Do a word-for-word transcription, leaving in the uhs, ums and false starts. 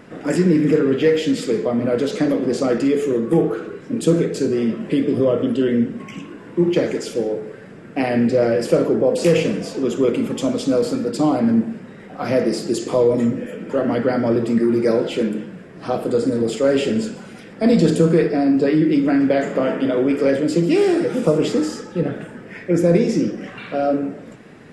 I didn't even get a rejection slip. I mean, I just came up with this idea for a book and took it to the people who I've been doing book jackets for. And uh, it's a fellow called Bob Sessions, who was working for Thomas Nelson at the time. And I had this, this poem, my grandma lived in Gooley Gulch, and half a dozen illustrations. And he just took it, and uh, he, he rang back by, you know, a week later and said, yeah, we'll publish this. You know, it was that easy. Um,